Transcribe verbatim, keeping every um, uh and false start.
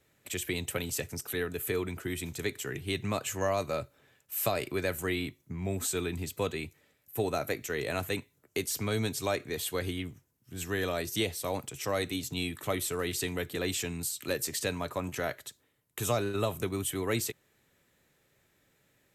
just being twenty seconds clear of the field and cruising to victory. He'd much rather fight with every morsel in his body for that victory. And I think it's moments like this where he has realised, yes, I want to try these new closer racing regulations. Let's extend my contract because I love the wheel-to-wheel racing.